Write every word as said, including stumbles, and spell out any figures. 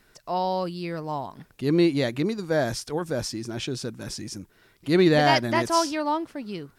all year long. Give me, yeah, give me the vest or vest season. I should have said vest season. Give me that. that and that's it's, all year long for you.